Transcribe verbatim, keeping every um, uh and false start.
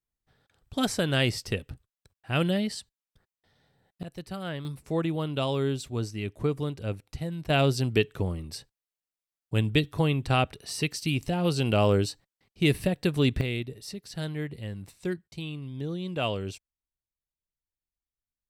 plus a nice tip. How nice? At the time, forty-one dollars was the equivalent of ten thousand bitcoins. When Bitcoin topped sixty thousand dollars, he effectively paid six hundred thirteen million dollars